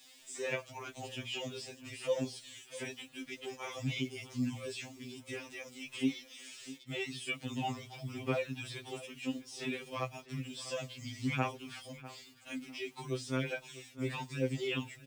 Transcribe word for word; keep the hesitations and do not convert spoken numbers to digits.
Sert pour la construction de cette défense, faite de béton armé et d'innovation militaire dernier cri. Mais cependant, le coût global de cette construction s'élèvera à plus de cinq milliards de francs. Un budget colossal, mais quand l'avenir du